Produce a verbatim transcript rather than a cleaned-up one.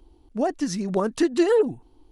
What does he want to do?